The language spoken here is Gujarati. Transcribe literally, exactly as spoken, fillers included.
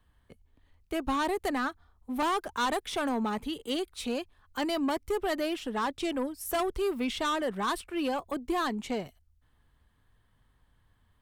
તે ભારતના વાઘ આરક્ષણોમાંથી એક છે અને મધ્ય પ્રદેશ રાજ્યનું સૌથી વિશાળ રાષ્ટ્રીય ઉદ્યાન છે.